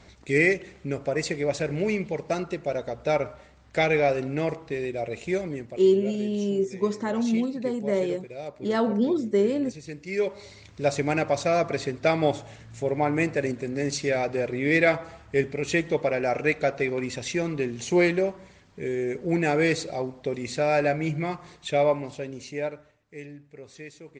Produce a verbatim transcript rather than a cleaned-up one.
que nos parece que va a ser muy importante para captar carga del norte de la región. Eles gostaram muito da ideia e alguns deles... Nesse sentido, la semana pasada presentamos formalmente a la Intendencia de Rivera el proyecto para la recategorización del suelo. Eh, una vez autorizada la misma, ya vamos a iniciar el proceso que...